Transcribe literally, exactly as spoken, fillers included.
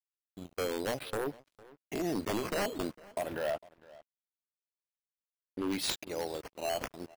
the Russell, and Benny Feldman autograph. Louis Skill is the last one.